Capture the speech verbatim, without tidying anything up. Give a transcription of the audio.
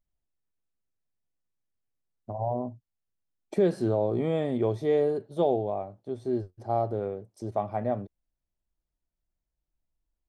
哦，确实哦，因为有些肉啊，就是它的脂肪含量